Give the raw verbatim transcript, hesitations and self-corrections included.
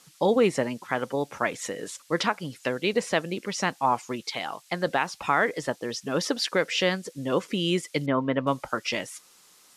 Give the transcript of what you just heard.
always at incredible prices. We're talking thirty to seventy percent off retail. And the best part is that there's no subscriptions, no fees, and no minimum purchase.